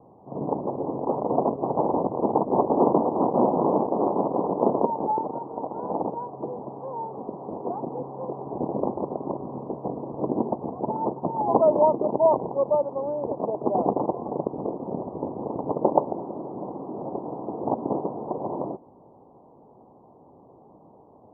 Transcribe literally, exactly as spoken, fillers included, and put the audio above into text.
Walk the book, go by the marina, check it out.